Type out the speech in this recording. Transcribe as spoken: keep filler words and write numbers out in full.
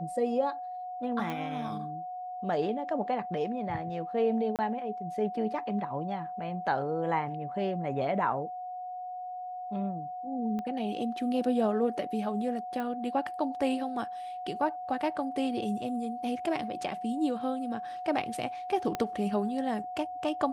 agency á, nhưng mà À, Mỹ nó có một cái đặc điểm như là nhiều khi em đi qua mấy agency chưa chắc em đậu nha, mà em tự làm nhiều khi em là dễ đậu. Ừ. ừ, cái này em chưa nghe bao giờ luôn, tại vì hầu như là cho đi qua các công ty không mà, kiểu qua qua các công ty thì em nhìn thấy các bạn phải trả phí nhiều hơn, nhưng mà các bạn sẽ các thủ tục thì hầu như là các cái công